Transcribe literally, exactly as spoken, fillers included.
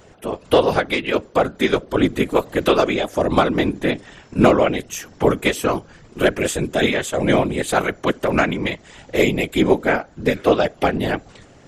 todos aquellos partidos políticos que todavía formalmente no lo han hecho, porque eso representaría esa unión y esa respuesta unánime e inequívoca de toda España